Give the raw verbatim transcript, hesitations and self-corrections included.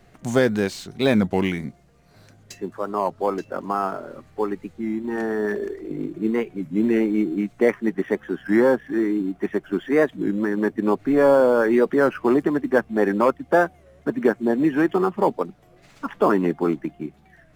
κουβέντες, λένε πολλοί. Συμφωνώ απόλυτα. Μα πολιτική είναι, είναι, είναι η, η τέχνη της εξουσίας, η, της εξουσίας με, με την οποία, η οποία ασχολείται με την καθημερινότητα, με την καθημερινή ζωή των ανθρώπων. Αυτό είναι η πολιτική.